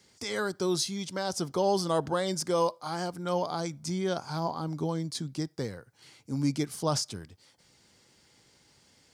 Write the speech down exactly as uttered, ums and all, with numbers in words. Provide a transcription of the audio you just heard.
stare at those huge, massive goals, and our brains go, I have no idea how I'm going to get there. And we get flustered.